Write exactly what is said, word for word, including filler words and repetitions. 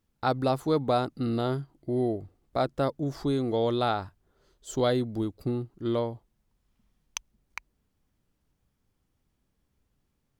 Ablafue ba nna wo pata ufue ngola suai buekun lo.